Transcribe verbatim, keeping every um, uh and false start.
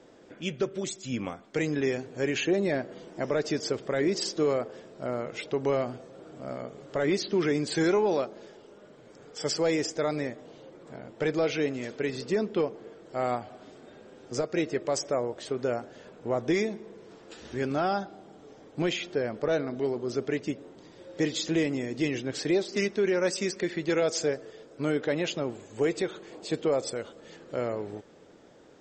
и допустимо. Приняли решение обратиться в правительство, чтобы правительство уже инициировало со своей стороны предложение президенту о запрете поставок сюда воды, вина. Мы считаем, правильно было бы запретить перечисление денежных средств с территории Российской Федерации. Ну и, конечно, в этих ситуациях